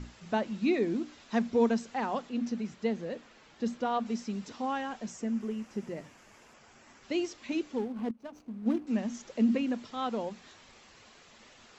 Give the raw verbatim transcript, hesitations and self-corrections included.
But you have brought us out into this desert to starve this entire assembly to death. These people had just witnessed and been a part of